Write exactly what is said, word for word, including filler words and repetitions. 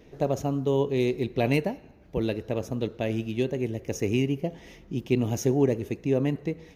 Está pasando eh, el planeta, por la que está pasando el país y Quillota, que es la escasez hídrica, y que nos asegura que efectivamente